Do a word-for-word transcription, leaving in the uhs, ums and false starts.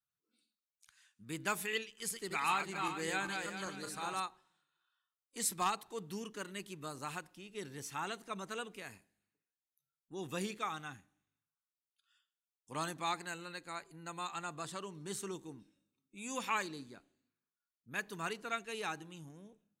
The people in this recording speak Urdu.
بدفع الاستبعاد ببیان ان الرسالہ، اس بات کو دور کرنے کی وضاحت کی کہ رسالت کا مطلب کیا ہے، وہ وحی کا آنا ہے۔ قرآن پاک نے اللہ نے کہا انما انا بشر مثلکم یوحی الی، میں تمہاری طرح کا ہی آدمی ہوں،